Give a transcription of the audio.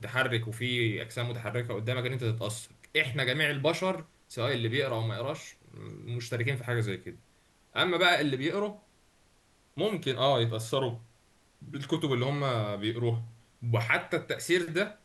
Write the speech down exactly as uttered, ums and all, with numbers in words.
متحرك وفي اجسام متحركه قدامك ان انت تتاثر. احنا جميع البشر سواء اللي بيقرا او ما يقراش مشتركين في حاجه زي كده. اما بقى اللي بيقروا ممكن اه يتاثروا بالكتب اللي هم بيقروها، وحتى التاثير ده